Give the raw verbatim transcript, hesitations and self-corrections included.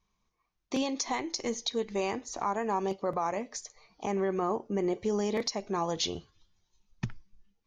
The intent is to advance autonomic robotics and remote manipulator technology.